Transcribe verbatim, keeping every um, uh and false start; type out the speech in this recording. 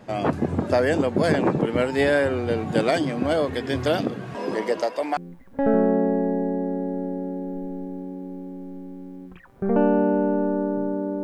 No, está viendo pues en el primer día del, del, del año nuevo que está entrando, el que está tomando.